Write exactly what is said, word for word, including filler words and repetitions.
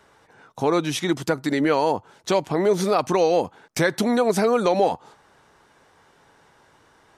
걸어주시기를 부탁드리며 저 박명수는 앞으로 대통령상을 넘어